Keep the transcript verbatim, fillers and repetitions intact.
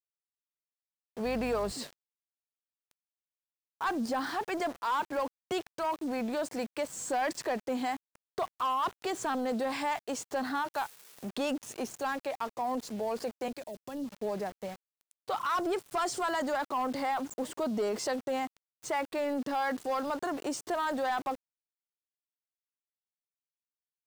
Videos. अब यहाँ पे जब आप लोग टिकटॉक वीडियोस लिख के सर्च करते हैं तो आपके सामने जो है इस तरह का गिग्स, इस तरह के अकाउंट्स बोल सकते हैं कि ओपन हो जाते हैं। तो आप ये फर्स्ट वाला जो अकाउंट है उसको देख सकते हैं, सेकंड, थर्ड, फोर्थ, मतलब इस तरह जो है आप